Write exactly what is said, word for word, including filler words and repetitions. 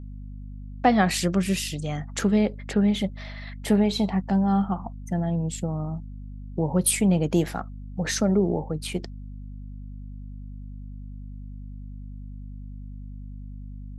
半小时不是时间，除非除非是，除非是他刚刚好，相当于说我会去那个地方，我顺路我会去的。